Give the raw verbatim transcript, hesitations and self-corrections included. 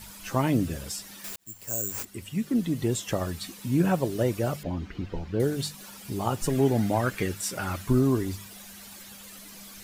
trying this, because if you can do discharge, you have a leg up on people. There's lots of little markets, uh, breweries